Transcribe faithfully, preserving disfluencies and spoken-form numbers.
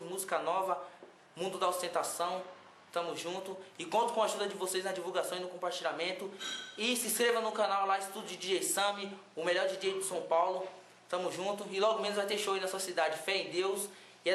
música nova, Mundo da Ostentação. Tamo junto e conto com a ajuda de vocês na divulgação e no compartilhamento. E se inscreva no canal lá, Estúdio D J Sami, o melhor D J de São Paulo. Tamo junto e logo menos vai ter show aí na sua cidade. Fé em Deus.